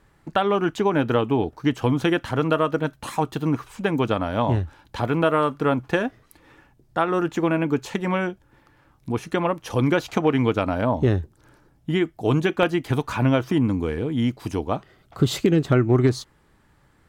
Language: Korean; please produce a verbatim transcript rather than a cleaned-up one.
달러를 찍어내더라도 그게 전 세계 다른 나라들한테 다 어쨌든 흡수된 거잖아요. 예. 다른 나라들한테 달러를 찍어내는 그 책임을 뭐 쉽게 말하면 전가시켜버린 거잖아요. 예. 이게 언제까지 계속 가능할 수 있는 거예요? 이 구조가? 그 시기는 잘 모르겠습니다.